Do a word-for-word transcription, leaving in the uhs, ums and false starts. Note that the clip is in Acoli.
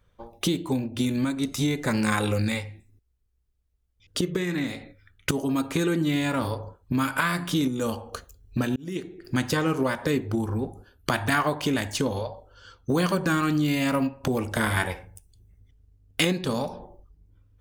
ki kum gin ma gitye ka ngalone. Ki bene tuko ma kelo nyero ma a ki lok malik macalo rwatte i buru pa dako ki laco weko dano nyero pol kare. Ento